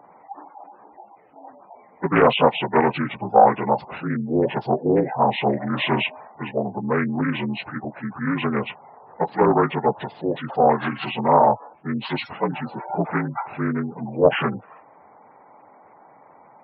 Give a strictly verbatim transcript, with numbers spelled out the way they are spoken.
The B S F's ability to provide enough clean water for all household uses is one of the main reasons people keep using it. A flow rate of up to forty-five litres an hour means there's plenty for cooking, cleaning and washing.